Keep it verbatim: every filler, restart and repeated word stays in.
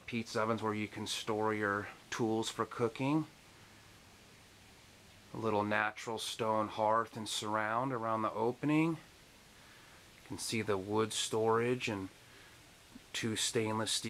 Pete's Ovens where you can store your tools for cooking. A little natural stone hearth and surround around the opening. You can see the wood storage and two stainless steel